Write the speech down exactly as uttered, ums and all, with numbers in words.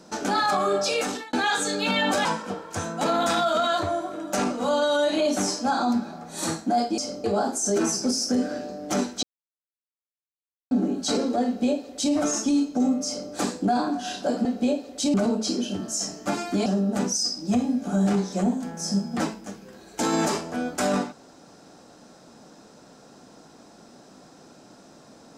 Научивши нас небо, ведь нам напиваться из пустых. Человеческий путь наш так навече научишь нас, не нас не бояться.